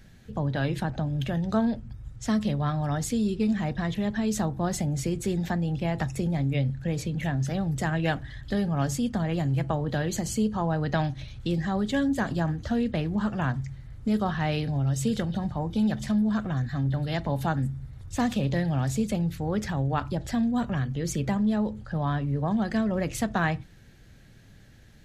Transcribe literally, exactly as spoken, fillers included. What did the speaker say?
部隊發動進攻。沙奇話俄羅斯已經係派出一批受過城市戰訓練嘅特戰人員，佢哋擅長使用炸藥，對俄羅斯代理人嘅部隊實施破壞活動，然後將責任推俾烏克蘭。呢個係俄羅斯總統普京入侵烏克蘭行動嘅一部分。沙奇對俄羅斯政府籌劃入侵烏克蘭表示擔憂，佢話如果外交努力失敗，